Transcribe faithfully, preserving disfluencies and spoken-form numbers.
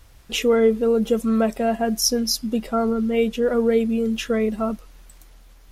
The sanctuary village of Mecca had since become a major Arabian trade hub.